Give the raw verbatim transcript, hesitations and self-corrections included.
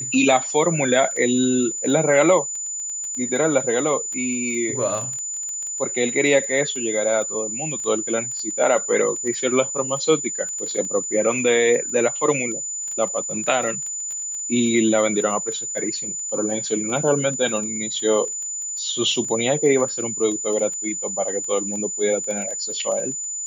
Y la fórmula, él, él la regaló, literal, la regaló. Y wow. Porque él quería que eso llegara a todo el mundo, todo el que la necesitara, pero ¿qué hicieron las farmacéuticas? Pues se apropiaron de, de la fórmula, la patentaron y la vendieron a precios carísimos. Pero la insulina realmente no inició, se suponía que iba a ser un producto gratuito para que todo el mundo pudiera tener acceso a él.